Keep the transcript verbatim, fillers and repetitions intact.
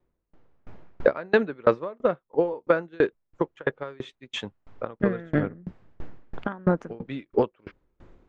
Ya, annemde biraz var da o bence çok çay kahve içtiği için ben o kadar içmiyorum. Hımm. Anladım. O bir oturuşta.